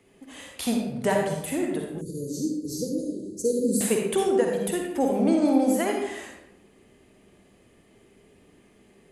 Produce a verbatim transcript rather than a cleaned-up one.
qui d'habitude fait tout d'habitude pour minimiser